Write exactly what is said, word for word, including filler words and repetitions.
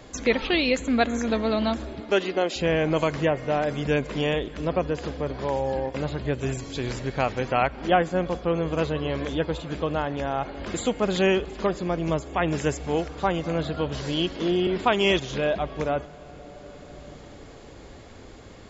Z pierwszej jestem bardzo zadowolona. Rodzi nam się nowa gwiazda, ewidentnie. Naprawdę super, bo nasza gwiazda jest przecież z Bykawy, tak? Ja jestem pod pełnym wrażeniem jakości wykonania. Super, że w końcu Marin ma fajny zespół, fajnie to na żywo brzmi i fajnie jest, że akurat